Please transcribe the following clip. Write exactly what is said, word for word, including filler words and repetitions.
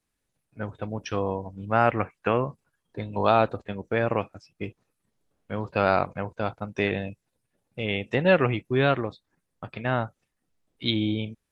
Me gusta mucho mimarlos y todo. Tengo gatos, tengo perros, así que me gusta, me gusta bastante eh, tenerlos y cuidarlos, más que nada. Y